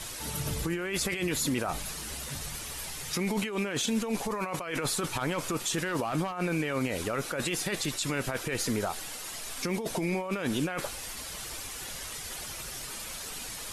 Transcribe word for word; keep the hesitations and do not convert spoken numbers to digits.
브이오에이 세계뉴스입니다. 중국이 오늘 신종 코로나 바이러스 방역 조치를 완화하는 내용의 열 가지 새 지침을 발표했습니다. 중국 국무원은 이날